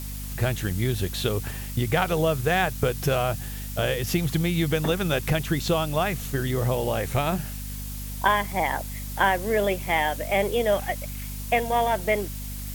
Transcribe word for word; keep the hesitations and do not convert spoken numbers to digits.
country music. So you got to love that. But uh, uh, it seems to me you've been living that country song life for your whole life, huh? I have. I really have. And, you know, and while I've been